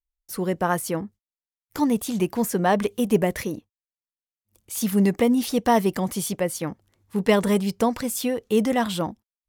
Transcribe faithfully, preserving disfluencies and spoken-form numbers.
sous réparation? Qu'en est-il des consommables et des batteries? Si vous ne planifiez pas avec anticipation, vous perdrez du temps précieux et de l'argent